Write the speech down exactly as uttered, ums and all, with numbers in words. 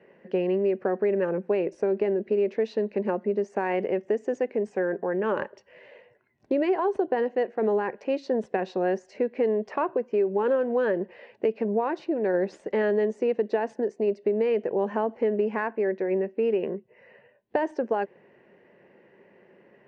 gaining the appropriate amount of weight. So again, the pediatrician can help you decide if this is a concern or not. You may also benefit from a lactation specialist who can talk with you one-on-one. They can watch you nurse and then see if adjustments need to be made that will help him be happier during the feeding. Best of luck.